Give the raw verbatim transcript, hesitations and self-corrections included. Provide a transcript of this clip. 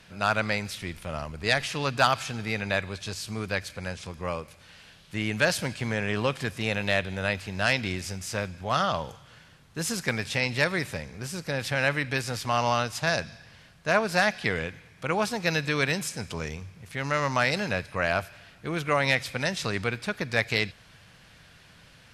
not a Main Street phenomenon. The actual adoption of the internet was just smooth exponential growth. The investment community looked at the internet in the nineteen nineties and said, wow, this is going to change everything. This is going to turn every business model on its head. That was accurate, but it wasn't going to do it instantly. If you remember my internet graph, it was growing exponentially, but it took a decade.